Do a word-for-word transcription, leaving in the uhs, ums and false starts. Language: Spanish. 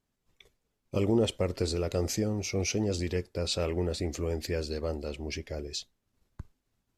Algunas partes de la canción son señas directas a algunas influencias de bandas musicales.